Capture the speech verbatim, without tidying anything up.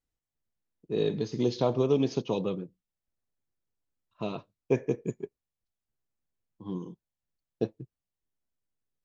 Basically start हुआ था उन्नीस सौ चौदह में। हाँ। हम्म।